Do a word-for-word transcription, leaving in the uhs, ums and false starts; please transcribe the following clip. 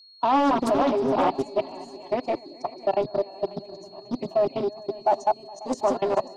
Ah, this one I know.